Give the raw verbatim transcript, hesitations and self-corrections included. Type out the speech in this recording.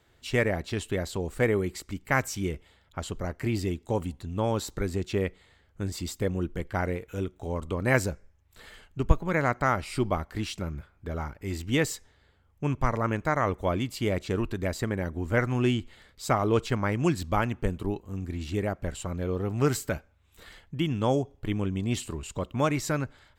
cere acestuia să ofere o explicație asupra crizei covid nouăsprezece în sistemul pe care îl coordonează. După cum relata Shubha Krishnan de la S B S, un parlamentar al coaliției a cerut de asemenea guvernului să aloce mai mulți bani pentru îngrijirea persoanelor în vârstă. Din nou, primul ministru Scott Morrison